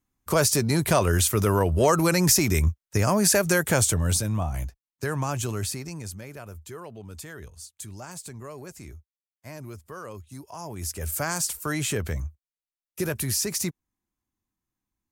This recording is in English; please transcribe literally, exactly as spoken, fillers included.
Quest did new colors for their award-winning seating. They always have their customers in mind. Their modular seating is made out of durable materials to last and grow with you. And with Burrow, you always get fast, free shipping. Get up to sixty